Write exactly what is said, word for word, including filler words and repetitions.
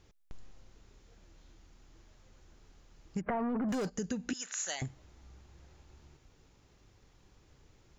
Это анекдот, ты тупица.